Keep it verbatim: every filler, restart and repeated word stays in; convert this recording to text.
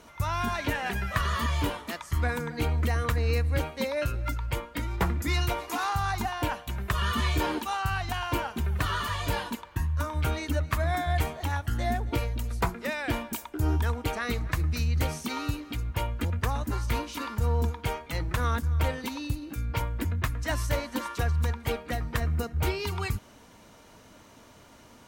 Fire that's burning down everything. Feel the fire, fire, fire, fire. Only the birds have their wings. Yeah, no time to be deceived. Oh, brothers, you should know and not believe. Just say this judgment would that never be with.